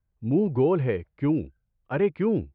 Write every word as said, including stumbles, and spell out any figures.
منہ گول ہے کیوں؟ ارے کیوں؟